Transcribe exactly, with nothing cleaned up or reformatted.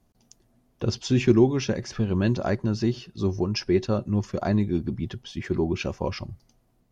Das psychologische Experiment eigne sich, so Wundt später, nur für einige Gebiete psychologischer Forschung.